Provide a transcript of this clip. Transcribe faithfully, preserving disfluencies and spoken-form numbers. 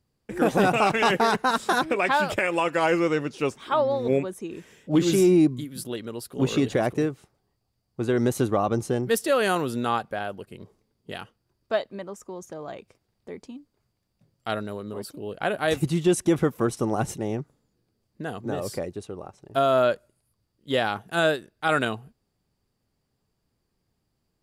I mean, like how, she can't lock eyes with him. It's just how old whoop. was he? Was he? Was, she, he was late middle school. Was she attractive? Was there a Missus Robinson? Miss De Leon was not bad looking. Yeah, but middle school, so like thirteen. I don't know what middle fourteen? School. I, I did you just give her first and last name? No, no. Miss. Okay, just her last name. Uh, yeah. Uh, I don't know.